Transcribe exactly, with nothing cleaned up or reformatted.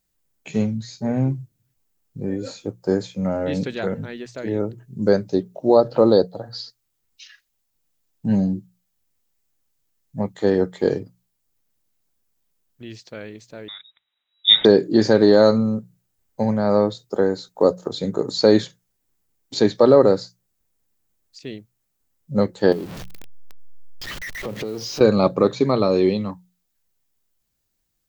quince, diecisiete, diecinueve, Listo, ya, veinte, ahí ya está bien. veintidós, veinticuatro letras. Mm. Ok, ok. Listo, ahí está bien. Sí, y serían una, dos, tres, cuatro, cinco, seis, seis palabras. Sí. Ok. Entonces en la próxima la adivino.